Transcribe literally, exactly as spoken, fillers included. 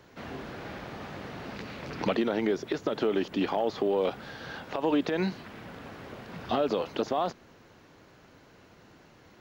Martina Hingis ist natürlich die haushohe Favoritin. Also, das war's.